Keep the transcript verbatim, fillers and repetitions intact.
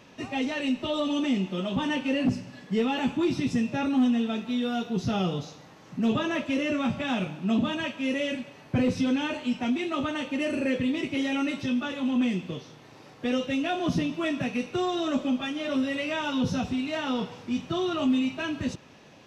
Callar en todo momento, nos van a querer llevar a juicio y sentarnos en el banquillo de acusados, nos van a querer bajar, nos van a querer presionar y también nos van a querer reprimir, que ya lo han hecho en varios momentos. Pero tengamos en cuenta que todos los compañeros delegados, afiliados y todos los militantes